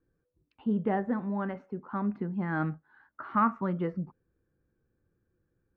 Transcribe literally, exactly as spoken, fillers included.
He doesn't want us to come to him constantly just